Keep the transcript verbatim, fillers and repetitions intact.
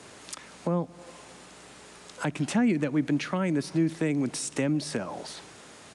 Well, I can tell you that we've been trying this new thing with stem cells.